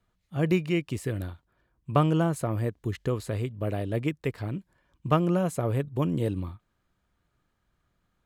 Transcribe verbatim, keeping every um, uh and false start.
ᱟᱹᱰᱤᱜᱮ ᱠᱤᱥᱟᱹᱬᱟ ᱾ ᱵᱟᱝᱞᱟ ᱥᱟᱣᱦᱮᱫ ᱯᱩᱥᱴᱟᱹᱣ ᱥᱟᱹᱦᱤᱡ ᱵᱟᱰᱟᱭ ᱞᱟᱹᱜᱤᱫ ᱛᱮᱠᱷᱟᱱ ᱵᱟᱝᱞᱟ ᱥᱟᱣᱦᱮᱫ ᱵᱚᱱ ᱧᱮᱞ ᱢᱟ ᱾